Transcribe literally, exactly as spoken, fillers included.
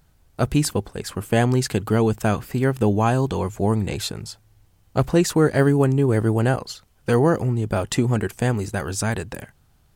A peaceful place where families could grow without fear of the wild or of warring nations. A place where everyone knew everyone else. There were only about two hundred families that resided there.